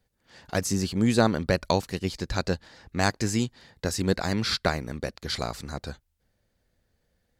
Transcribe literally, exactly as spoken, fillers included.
Als sie sich mühsam im Bett aufgerichtet hatte, merkte sie, dass sie mit einem Stein im Bett geschlafen hatte.